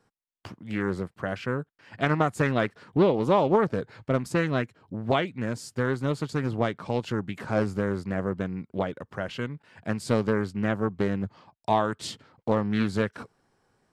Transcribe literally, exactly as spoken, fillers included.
years of pressure. And I'm not saying like, well, it was all worth it, but I'm saying like whiteness, there is no such thing as white culture because there's never been white oppression. And so there's never been art or music